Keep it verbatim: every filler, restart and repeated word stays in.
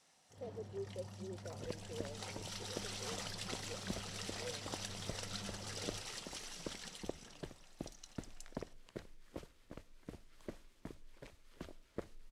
Probably just we got into it.